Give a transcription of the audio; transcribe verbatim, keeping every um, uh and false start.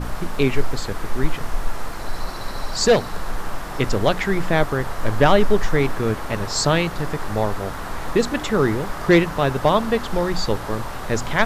the Asia-Pacific region. Silk. It's a luxury fabric, a valuable trade good, and a scientific marvel. This material, created by the Bombyx mori silkworm, has cap